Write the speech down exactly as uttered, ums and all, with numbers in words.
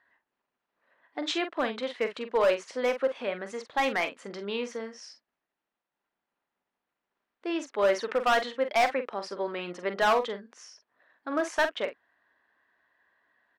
And she appointed fifty boys to live with him as his playmates and amusers. These boys were provided with every possible means of indulgence, and were subject